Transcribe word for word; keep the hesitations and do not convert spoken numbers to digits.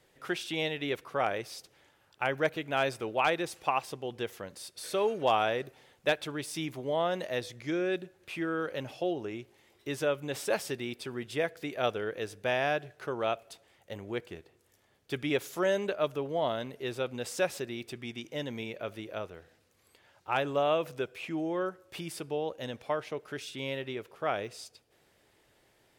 Christianity of Christ, I recognize the widest possible difference, so wide that to receive one as good, pure, and holy is of necessity to reject the other as bad, corrupt, and wicked. To be a friend of the one is of necessity to be the enemy of the other. I love the pure, peaceable, and impartial Christianity of Christ,